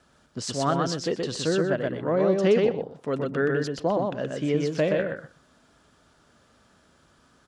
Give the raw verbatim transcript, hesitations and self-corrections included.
The swan is fit to serve at a royal table, for the bird is plump as he is fair.